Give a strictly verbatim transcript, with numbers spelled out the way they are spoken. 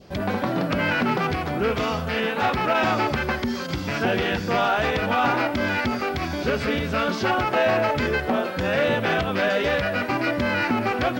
Le vent et la fleur, ça vient toi et moi. Je suis enchanté, émerveillé. Comme